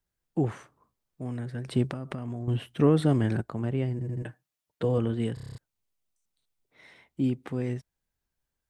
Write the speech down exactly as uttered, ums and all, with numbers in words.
Uf, una salchipapa monstruosa me la comería en todos los días. Y pues